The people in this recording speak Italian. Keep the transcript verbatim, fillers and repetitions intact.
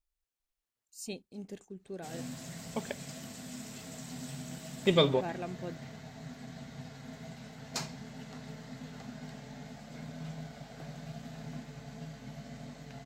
Sì, interculturale. Ok. Di Balbò. Parla un po' di...